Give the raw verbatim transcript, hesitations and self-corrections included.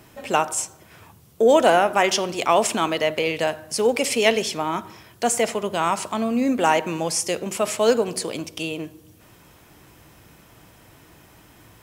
Platz oder weil schon die Aufnahme der Bilder so gefährlich war, dass der Fotograf anonym bleiben musste, um Verfolgung zu entgehen.